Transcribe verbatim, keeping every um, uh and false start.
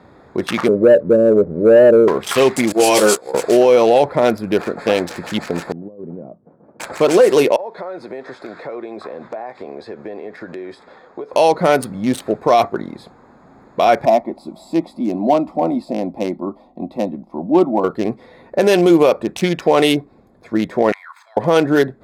which you can wet down with water or soapy water or oil, all kinds of different things to keep them from loading up. But lately, all kinds of interesting coatings and backings have been introduced with all kinds of useful properties. Buy packets of sixty and one twenty sandpaper intended for woodworking, and then move up to two twenty, three twenty, or four hundred,